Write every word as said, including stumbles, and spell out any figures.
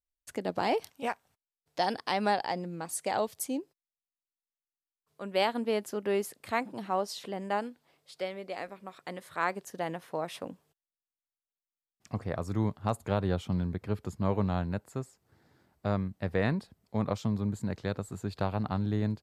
Maske dabei? Ja. Dann einmal eine Maske aufziehen. Und während wir jetzt so durchs Krankenhaus schlendern, stellen wir dir einfach noch eine Frage zu deiner Forschung. Okay, also du hast gerade ja schon den Begriff des neuronalen Netzes ähm, erwähnt und auch schon so ein bisschen erklärt, dass es sich daran anlehnt,